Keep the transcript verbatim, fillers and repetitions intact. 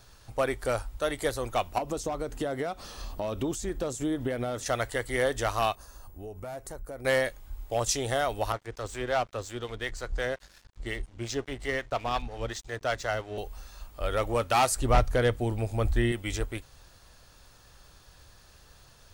पर एक तरीके से उनका भव्य स्वागत किया गया। और दूसरी तस्वीर बेनर चाणक्य की है, जहां वो बैठक करने पहुंची हैं, वहां की तस्वीर है। आप तस्वीरों में देख सकते हैं कि बीजेपी के तमाम वरिष्ठ नेता, चाहे वो रघुवर दास की बात करें, पूर्व मुख्यमंत्री बीजेपी